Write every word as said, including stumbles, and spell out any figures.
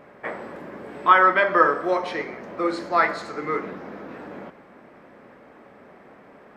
I remember watching those flights to the moon.